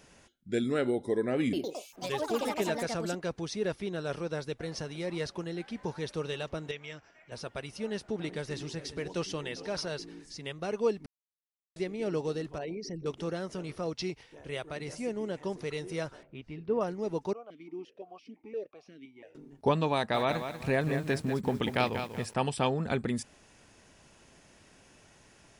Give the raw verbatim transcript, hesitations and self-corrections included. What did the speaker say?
del nuevo coronavirus. Después de que la Casa Blanca pusiera fin a las ruedas de prensa diarias con el equipo gestor de la pandemia, las apariciones públicas de sus expertos son escasas. Sin embargo, el epidemiólogo del país, el doctor Anthony Fauci, reapareció en una conferencia y tildó al nuevo coronavirus como su peor pesadilla. ¿Cuándo va a acabar? Realmente es muy complicado. Estamos aún al principio.